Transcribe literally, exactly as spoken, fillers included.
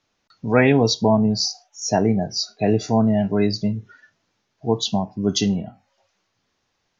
Ray was born in Salinas, California and raised in Portsmouth, Virginia.